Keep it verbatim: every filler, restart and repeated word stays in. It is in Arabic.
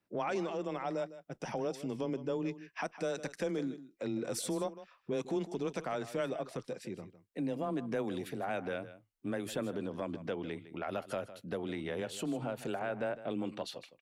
وعين أيضا على التحولات في النظام الدولي حتى تكتمل الصورة ويكون قدرتك على الفعل أكثر تأثيرا. النظام الدولي في العادة ما يسمى بالنظام الدولي والعلاقات الدولية يرسمها في العادة المنتصر،